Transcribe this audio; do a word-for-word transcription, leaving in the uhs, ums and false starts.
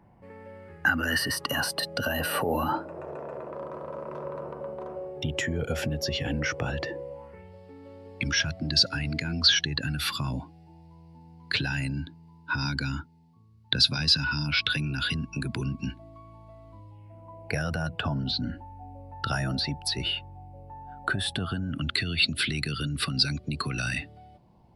Aber es ist erst drei vor. Die Tür öffnet sich einen Spalt. Im Schatten des Eingangs steht eine Frau. Klein, hager, das weiße Haar streng nach hinten gebunden. Gerda Thomsen, dreiundsiebzig, Küsterin und Kirchenpflegerin von Sankt Nikolai.